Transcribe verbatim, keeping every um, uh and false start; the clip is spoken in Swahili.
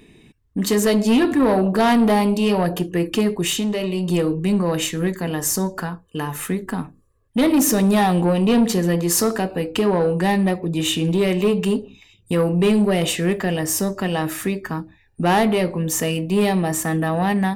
Mchezaji yupi wa Uganda ndiye wa kipekee kushinda ligi ya ubingwa wa shirika la soka la Afrika? Dennis Onyango ndiye mchezaji soka pekee wa Uganda kujishindia ligi ya ubingwa ya shirika la soka la Afrika baada ya kumsaidia Masandawana